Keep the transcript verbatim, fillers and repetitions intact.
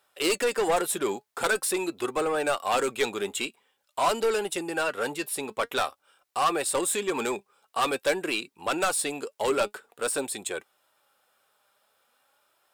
ఏకైక వారసుడు ఖరక్ సింగ్ దుర్బలమైన ఆరోగ్యం గురించి ఆందోళన చెందిన రంజిత్ సింగ్ పట్ల ఆమె సౌశీల్యమును ఆమె తండ్రి మన్నా సింగ్ ఔలఖ్ ప్రశంసించారు.